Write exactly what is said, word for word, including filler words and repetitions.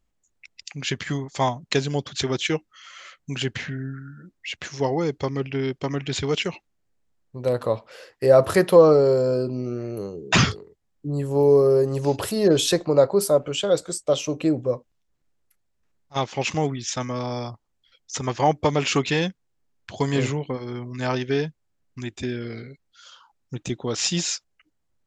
Donc j'ai pu, enfin, quasiment toutes ces voitures. Donc j'ai pu, j'ai pu voir, ouais, pas mal de, pas mal de ces voitures. D'accord. Et après, toi, euh, niveau, euh, niveau prix, euh, je sais que Monaco, c'est un peu cher. Est-ce que ça t'a choqué ou pas? Ah, franchement, oui, ça m'a, ça m'a vraiment pas mal choqué. Premier Hmm. jour, euh, on est arrivé, on était, euh, on était quoi, six.